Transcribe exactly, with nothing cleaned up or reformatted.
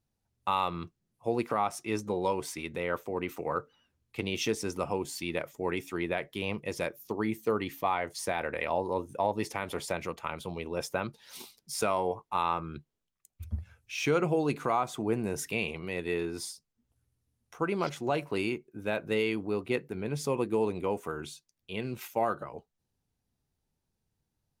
Um, Holy Cross is the low seed. They are forty-four. Canisius is the host seed at forty-three. That game is at three thirty-five Saturday. All of, all of these times are Central times when we list them. So um, should Holy Cross win this game, it is pretty much likely that they will get the Minnesota Golden Gophers in Fargo